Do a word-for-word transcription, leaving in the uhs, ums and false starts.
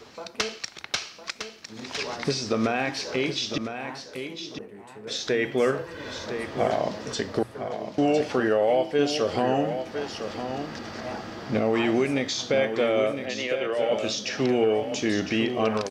This is the Max H D Max H D stapler. Uh, it's a tool for your office or home. No, you wouldn't expect uh, any other office tool to be unreliable.